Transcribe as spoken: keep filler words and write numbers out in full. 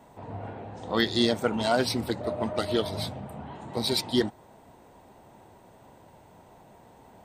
y enfermedades infectocontagiosas. Entonces, quien